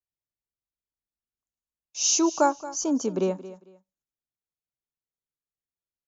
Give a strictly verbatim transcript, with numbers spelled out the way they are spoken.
щука в сентябре